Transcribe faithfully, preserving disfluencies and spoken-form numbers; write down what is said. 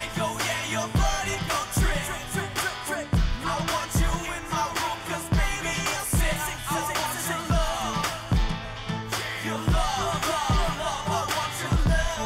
Yo, yeah, your body go trip, trip, trip, trip. I want you in my room, cause baby you're sick. I want your love, your love, love, love. I want your love.